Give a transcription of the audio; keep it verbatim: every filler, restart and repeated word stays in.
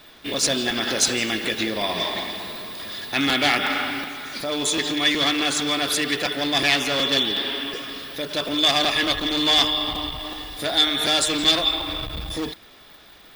وسلم تسليما كثيرا. أما بعد، فأوصيكم أيها الناس ونفسي بتقوى الله عز وجل، فاتقوا الله رحمكم الله، فأنفاس المرء خطوة